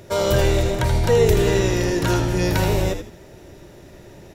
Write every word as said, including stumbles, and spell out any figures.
तेरे दुख ने